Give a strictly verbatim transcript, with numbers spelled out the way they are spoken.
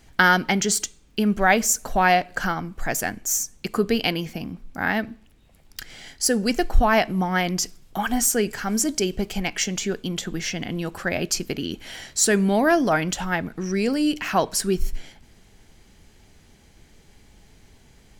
um, and just embrace quiet, calm presence. It could be anything, right? So with a quiet mind, honestly, comes a deeper connection to your intuition and your creativity. So more alone time really helps with